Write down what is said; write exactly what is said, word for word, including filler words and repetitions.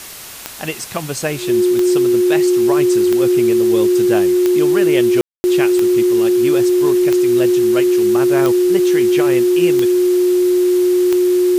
and it's conversations with some of the best writers working in the world today. You'll really enjoy chats with people like U S broadcasting legend Rachel Maddow, literary giant Ian McCulloch,